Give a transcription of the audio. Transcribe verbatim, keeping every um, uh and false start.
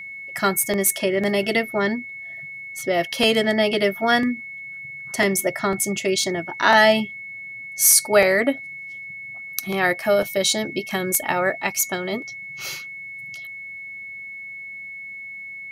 constant is k to the negative one. So we have k to the negative one times the concentration of I squared. And our coefficient becomes our exponent.